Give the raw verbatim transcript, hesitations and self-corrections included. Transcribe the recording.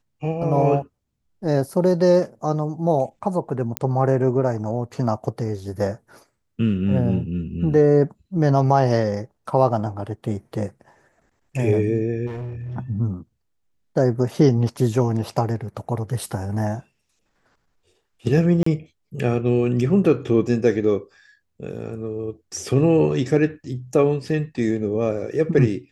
あの、おー、えーそれで、あの、もう家族でも泊まれるぐらいの大きなコテージで、うんうんうんうえーんうん。で、目の前へ川が流れていて、えへーえ。うん、だいぶ非日常に浸れるところでしたよね。ちなみに、あの、日本だと当然だけど、あの、その行かれ、行った温泉っていうのは、やっぱうん。り